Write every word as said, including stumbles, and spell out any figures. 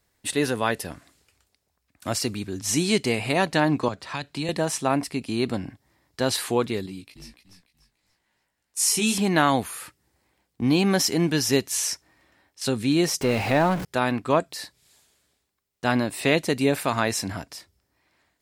Ich lese weiter aus der Bibel. Siehe, der Herr dein Gott hat dir das Land gegeben, das vor dir liegt. Zieh hinauf, nimm es in Besitz, so wie es der Herr dein Gott, deine Väter dir verheißen hat.